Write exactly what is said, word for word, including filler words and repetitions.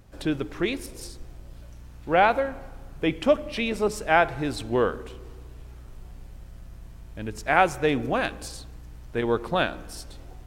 to the priests. Rather, they took Jesus at his word. And it's as they went, they were cleansed.